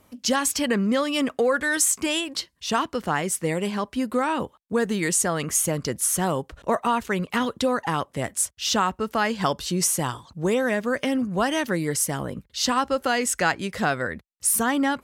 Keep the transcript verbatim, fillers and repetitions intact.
Just hit a million orders stage? Shopify's there to help you grow. Whether you're selling scented soap or offering outdoor outfits, Shopify helps you sell. Wherever and whatever you're selling, Shopify's got you covered. Sign up